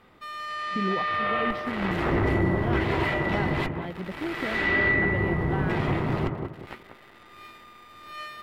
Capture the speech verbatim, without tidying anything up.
כאילו אחרי שהיא אמרה, אמרה את זה בטוויטר, אבל היא אמרה